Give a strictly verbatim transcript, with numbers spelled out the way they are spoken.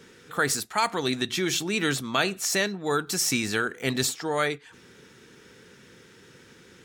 crisis properly, the Jewish leaders might send word to Caesar and destroy